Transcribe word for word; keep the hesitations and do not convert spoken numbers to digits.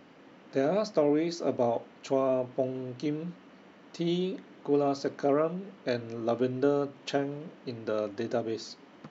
There Are stories about Chua Phung Kim T Kulasekaram and Lavender Chang in The Database